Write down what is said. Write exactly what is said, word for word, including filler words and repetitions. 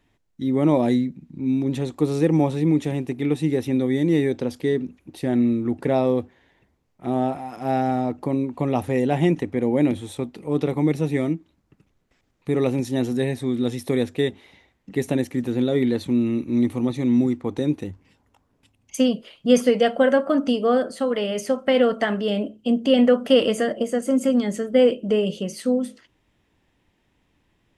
Y bueno, hay muchas cosas hermosas y mucha gente que lo sigue haciendo bien y hay otras que se han lucrado a- a- con, con la fe de la gente. Pero bueno, eso es ot- otra conversación. Pero las enseñanzas de Jesús, las historias que, que están escritas en la Biblia, es un- una información muy potente. Sí, y estoy de acuerdo contigo sobre eso, pero también entiendo que esa- esas enseñanzas de, de Jesús